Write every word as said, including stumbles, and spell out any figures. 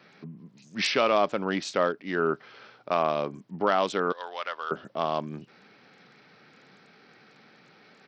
shut off and restart your uh, browser or whatever. Um,